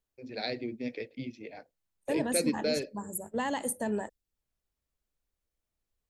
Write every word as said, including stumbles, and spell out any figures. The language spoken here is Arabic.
انزل عادي والدنيا كانت ايزي يعني. استنى بس ابتدت معلش بقى. لحظة، لا لا استنى.